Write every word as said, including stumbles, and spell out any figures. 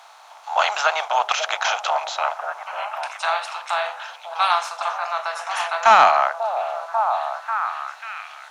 Moim zdaniem było troszeczkę krzywdzące. Chciałeś tutaj balansu trochę nadać do sprawy? Tak.